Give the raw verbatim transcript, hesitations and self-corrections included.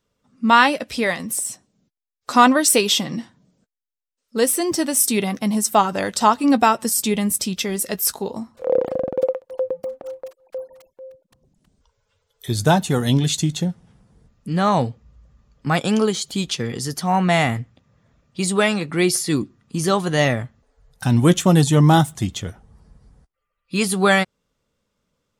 My appearance. Conversation. Listen to the student and his father talking about the student's teachers at school. Is that your English teacher? No. My English teacher is a tall man. He's wearing a gray suit. He's over there. And which one is your math teacher? He's wearing